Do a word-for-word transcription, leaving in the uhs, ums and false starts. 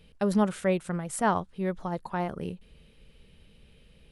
I was not afraid for myself, he replied quietly.